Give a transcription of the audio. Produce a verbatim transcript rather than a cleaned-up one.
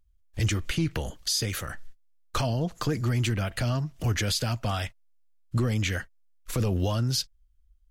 and your people safer. Call, click Grainger dot com, or just stop by. Grainger, for the ones